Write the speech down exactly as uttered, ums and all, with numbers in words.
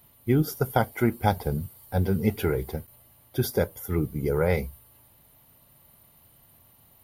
Use the factory pattern and an iterator to step through the array.